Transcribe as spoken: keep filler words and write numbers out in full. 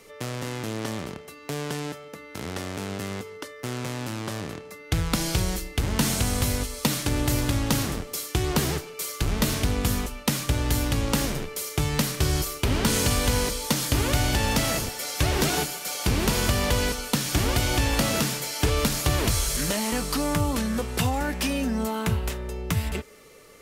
Met a girl in the parking lot.